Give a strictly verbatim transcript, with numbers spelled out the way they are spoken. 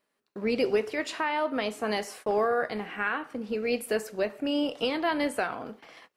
read it with your child. My son is four and a half and he reads this with me and on his own.